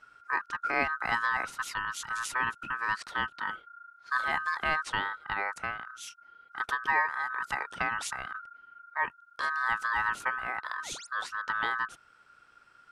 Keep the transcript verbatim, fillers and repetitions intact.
Article in our systems is a sort of perverse character. So he had not answer at our times, and to lure in without countersign, or any of the letter from Uranus was not demanded.